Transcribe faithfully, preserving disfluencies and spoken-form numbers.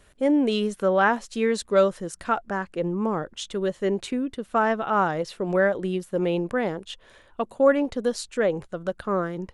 In these, the last year's growth is cut back in March to within two to five eyes from where it leaves the main branch, according to the strength of the kind.